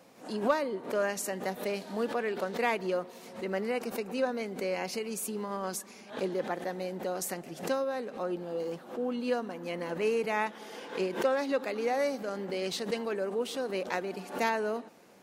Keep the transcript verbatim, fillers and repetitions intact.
igual toda Santa Fe, muy por el contrario, de manera que efectivamente ayer hicimos el departamento San Cristóbal, hoy nueve de julio, mañana Vera, eh, todas localidades donde yo tengo el orgullo de haber estado.